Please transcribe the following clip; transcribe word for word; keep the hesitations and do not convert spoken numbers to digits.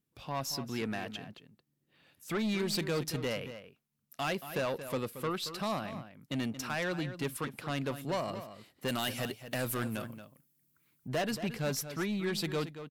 possibly imagined. Three years ago today, I felt for the first time an entirely different kind of love than I had ever known. That is because three years ago